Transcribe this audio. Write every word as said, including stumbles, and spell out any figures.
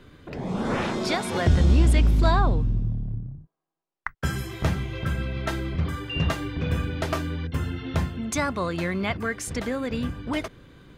Just let the music flow. Double your network stability with